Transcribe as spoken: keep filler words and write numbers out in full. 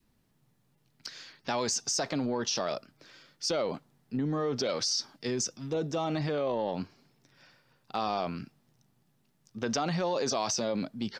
That was second ward Charlotte. So, numero dos is the Dunhill. Um, the Dunhill is awesome because